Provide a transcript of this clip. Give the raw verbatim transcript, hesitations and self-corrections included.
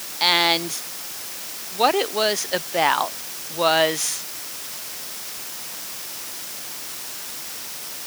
And what it was about was